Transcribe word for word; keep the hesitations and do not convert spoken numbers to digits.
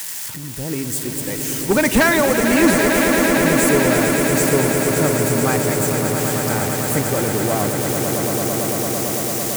I can barely even speak today. We're going to carry on with the music. I'm still, uh, still recovering from migraines. Uh, things got a little bit wild.